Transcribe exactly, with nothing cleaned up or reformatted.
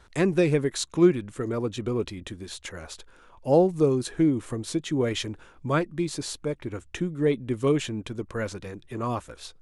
and they have excluded from eligibility to this trust all those who, from situation, might be suspected of too great devotion to the President in office.